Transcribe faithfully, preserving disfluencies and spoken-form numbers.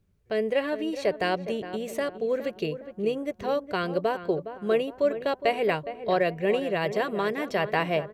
पंद्रहवीं शताब्दी ईसा पूर्व के निंगथौ कांगबा को मणिपुर का पहला और अग्रणी राजा माना जाता है।